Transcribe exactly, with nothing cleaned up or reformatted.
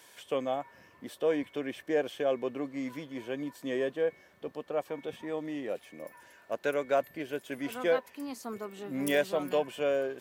szczona i stoi któryś pierwszy albo drugi i widzi, że nic nie jedzie, to potrafią też je omijać. No. A te rogatki rzeczywiście rogatki nie są dobrze wymierzone. Nie są dobrze